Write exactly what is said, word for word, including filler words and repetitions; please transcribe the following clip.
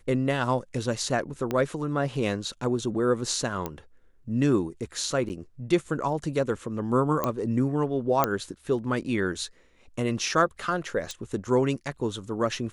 And now, as I sat with the rifle in my hands, I was aware of a sound. New, exciting, different altogether from the murmur of innumerable waters that filled my ears, and in sharp contrast with the droning echoes of the rushing